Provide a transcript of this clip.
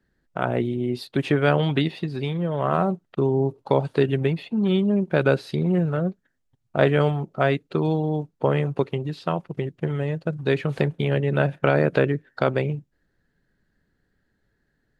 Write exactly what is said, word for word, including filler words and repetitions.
Aí, se tu tiver um bifezinho lá, tu corta ele bem fininho, em pedacinhos, né? Aí, já um- aí tu põe um pouquinho de sal, um pouquinho de pimenta, deixa um tempinho ali na airfryer até ele ficar bem,